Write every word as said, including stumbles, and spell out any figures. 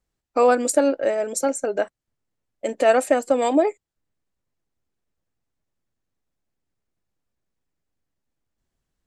هو المسل... المسلسل ده، انت تعرفي عصام عمر؟